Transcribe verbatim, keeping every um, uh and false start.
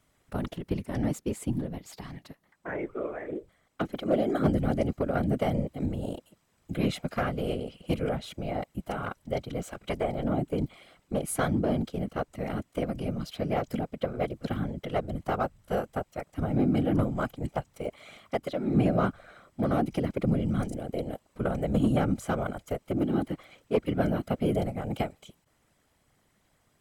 පොන්කිල් පිළිගන්නවා S B S Sinhala වැඩසටහනට. අයිබෝවන්. අපිට මුලින්ම හඳුනා දෙන්න පුළුවන්ද දැන් මේ ග්‍රීෂ්ම කාලයේ හිරු රශ්මිය ඉතා දැඩි ලෙස අපිට දැනෙනවා. ඉතින් මේ සන්බර්න් කියන තත්ත්වයත් ඒ වගේම ඕස්ට්‍රේලියාව තුළ අපිට වැඩිපුර අහන්නට ලැබෙන තවත් තත්ත්වයක් තමයි මේ මෙලනෝමා කියන තත්ත්වය. ඇත්තටම මේවා මොනවද කියලා අපිට මුලින්ම හඳුනා දෙන්න පුළුවන්ද? මෙහි යම් සමානත්වයක් තිබෙනවද? ඒ පිළිබඳව අපි දැනගන්න කැමතියි.